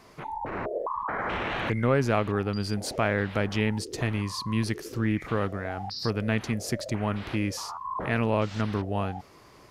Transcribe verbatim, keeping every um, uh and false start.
The noise algorithm is inspired by James Tenney's Music three program for the nineteen sixty-one piece Analog Number One.